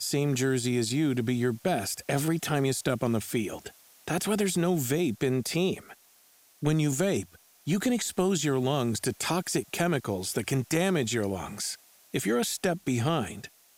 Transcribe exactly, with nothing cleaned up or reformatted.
Same jersey as you to be your best every time you step on the field. That's why there's no vape in Team. When you vape, you can expose your lungs to toxic chemicals that can damage your lungs. If you're a step behind,